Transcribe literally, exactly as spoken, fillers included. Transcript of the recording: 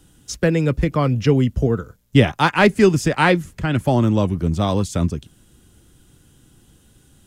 spending a pick on Joey Porter. Yeah, I, I feel the same. I've kind of fallen in love with Gonzalez. Sounds like